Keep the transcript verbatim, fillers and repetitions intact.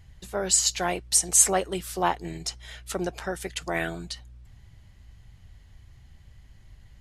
transverse stripes and slightly flattened from the perfect round.